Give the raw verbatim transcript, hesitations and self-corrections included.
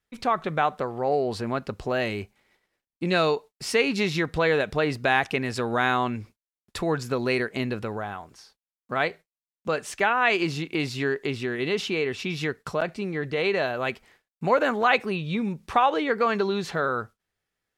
we've talked about the roles and what to play. You know, Sage is your player that plays back and is around towards the later end of the rounds, right? But Skye is is your is your initiator. She's your collecting your data. Like, more than likely, you probably are going to lose her